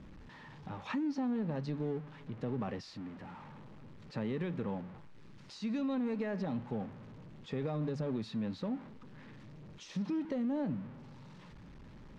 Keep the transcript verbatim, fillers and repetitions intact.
환상을 가지고 있다고 말했습니다. 자, 예를 들어 지금은 회개하지 않고 죄 가운데 살고 있으면서 죽을 때는